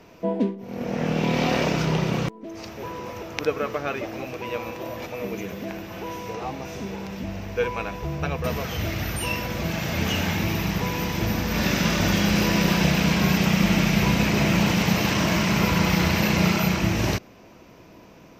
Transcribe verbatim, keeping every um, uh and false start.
Udah berapa hari pengemudinya mengemudi? Udah lama sih. Dari mana? Tanggal berapa?